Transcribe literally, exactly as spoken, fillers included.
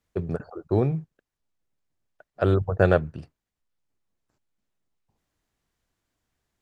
ابن خلدون. المتنبي.